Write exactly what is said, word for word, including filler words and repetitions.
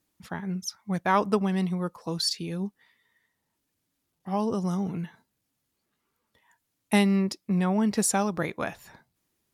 friends, without the women who were close to you, all alone, and no one to celebrate with.